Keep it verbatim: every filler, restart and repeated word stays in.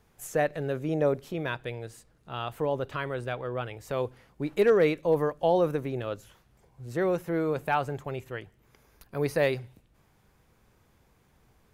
set and the vnode key mappings uh, for all the timers that we're running. So we iterate over all of the vnodes, zero through one thousand twenty-three. And we say,